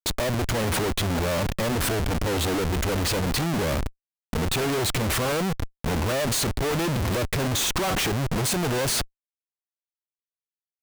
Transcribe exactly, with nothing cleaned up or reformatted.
of the twenty fourteen grant and the full proposal of the twenty seventeen grant. The materials confirm the grant supported the construction, listen to this,